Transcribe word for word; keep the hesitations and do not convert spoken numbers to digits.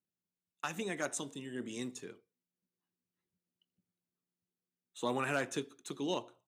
I think I got something you're going to be into. So I went ahead, I took, took a look.